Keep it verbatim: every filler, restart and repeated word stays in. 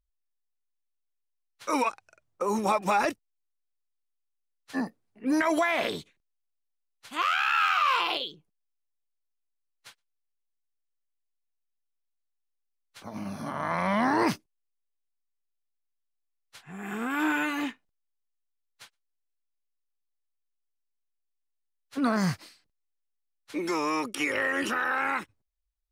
What? What? What? No way! Hey! Uh... Uh... Go get her!